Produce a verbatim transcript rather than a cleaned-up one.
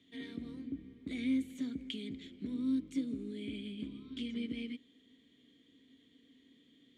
I won't dance talking, more do it. Give me, baby.